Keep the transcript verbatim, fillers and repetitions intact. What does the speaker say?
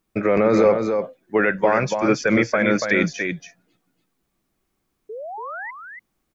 and runners-up would advance to the semi-final stage.